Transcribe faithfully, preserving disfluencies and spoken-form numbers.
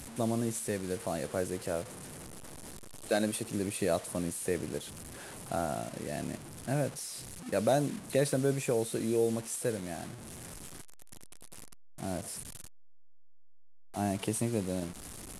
Kutlamanı isteyebilir falan yapay zeka. Yani bir şekilde bir şey atmanı isteyebilir. Ha, yani evet. Ya ben gerçekten böyle bir şey olsa iyi olmak isterim yani. Evet. Aynen kesinlikle denerim.